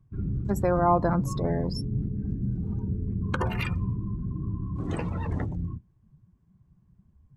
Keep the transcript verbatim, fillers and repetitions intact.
Because they were all downstairs.